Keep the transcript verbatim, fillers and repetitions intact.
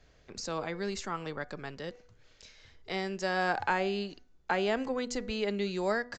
So I really strongly recommend it. And uh, I I am going to be in New York